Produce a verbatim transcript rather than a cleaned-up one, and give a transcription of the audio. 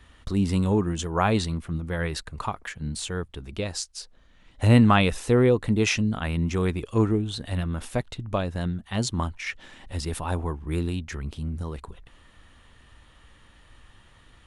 pleasing odors arising from the various concoctions served to the guests, and in my ethereal condition I enjoy the odors and am affected by them as much as if I were really drinking the liquid.